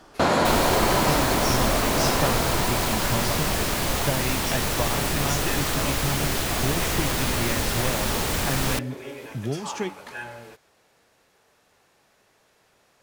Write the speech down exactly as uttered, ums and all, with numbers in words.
Wall Street